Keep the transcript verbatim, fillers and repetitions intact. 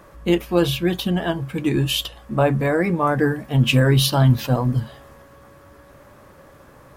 It was written and produced by Barry Marder and Jerry Seinfeld.